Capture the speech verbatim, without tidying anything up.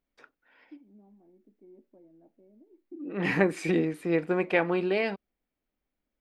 No, imagínate que después en la P M. Sí, es cierto, me queda muy lejos.